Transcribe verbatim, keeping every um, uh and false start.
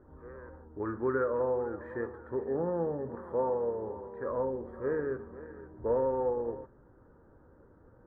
بلبل عاشق تو عمر خواه که آخر باغ